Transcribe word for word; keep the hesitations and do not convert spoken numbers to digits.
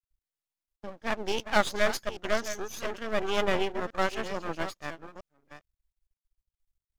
En canvi, els nans capgrossos sempre venien a dir-me coses i a molestar-me.